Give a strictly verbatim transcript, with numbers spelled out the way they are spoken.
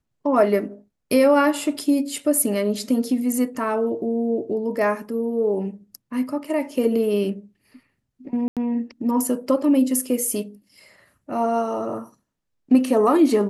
Olha, eu acho que, tipo assim, a gente tem que visitar o, o, o lugar do. Ai, qual que era aquele. Nossa, eu totalmente esqueci. Ah, Michelangelo?